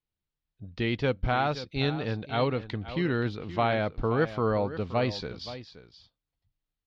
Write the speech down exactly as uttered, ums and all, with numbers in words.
Data pass in and out of computers via peripheral devices.